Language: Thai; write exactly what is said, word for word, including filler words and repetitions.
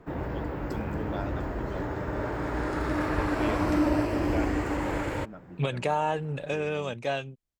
เหมือนกันเออเหมือนกัน